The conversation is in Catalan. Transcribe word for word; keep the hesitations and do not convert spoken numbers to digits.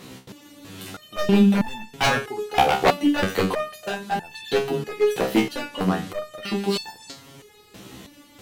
L'Ajuntament ha d'aportar la quantitat que consta en el sisè punt d'aquesta fitxa com a import pressupostat.